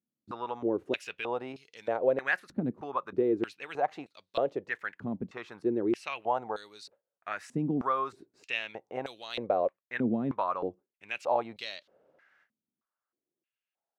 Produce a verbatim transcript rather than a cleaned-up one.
a little more flexibility in that one. And that's what's kind of cool about the day is there's, there was actually a bunch of different competitions in there. We saw one where it was a single rose stem in a wine bottle, in a wine bottle, and that's all you get.